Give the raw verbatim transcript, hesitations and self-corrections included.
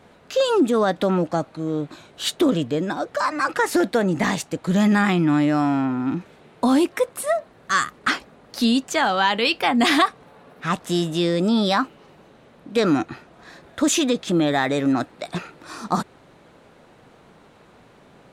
近所はともかく一人でなかなか外に出してくれないのよ。おいくつ？あ、聞いちゃ悪いかな。はちじゅうによ。でも年で決められるのってあ